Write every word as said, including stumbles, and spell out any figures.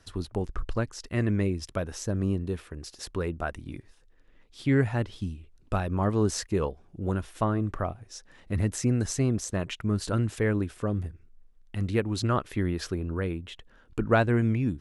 was both perplexed and amazed by the semi-indifference displayed by the youth. Here had he, by marvelous skill, won a fine prize, and had seen the same snatched most unfairly from him, and yet was not furiously enraged, but rather amused